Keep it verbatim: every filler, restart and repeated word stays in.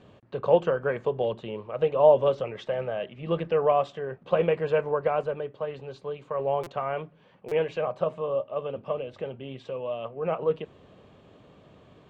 the Colts are a great football team. I think all of us understand that. If you look at their roster, playmakers everywhere, guys that made plays in this league for a long time, we understand how tough a, of an opponent it's going to be. So uh, we're not looking